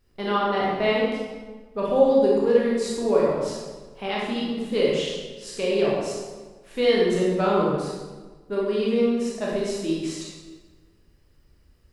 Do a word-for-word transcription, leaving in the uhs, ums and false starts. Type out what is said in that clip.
And on that bank, behold the glittering spoils, half-eaten fish, scales, fins and bones, the leavings of his feast.